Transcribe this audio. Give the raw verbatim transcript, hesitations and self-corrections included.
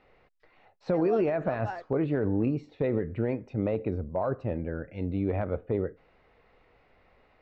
So Willie F asks, what is your least favorite drink to make as a bartender, and do you have a favorite